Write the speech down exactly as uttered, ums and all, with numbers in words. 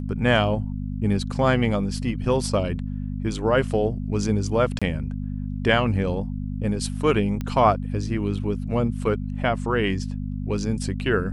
But now, in his climbing on the steep hillside, his rifle was in his left hand, downhill, and his footing, caught as he was with one foot half raised, was insecure,